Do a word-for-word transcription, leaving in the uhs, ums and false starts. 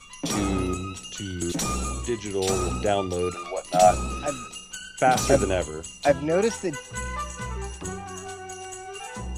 to to digital and download and whatnot I've, faster I've, than ever. I've noticed that